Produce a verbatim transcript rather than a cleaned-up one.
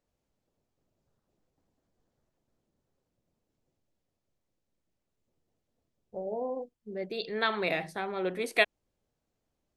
Oh, berarti enam ya sama Lutfi sekarang.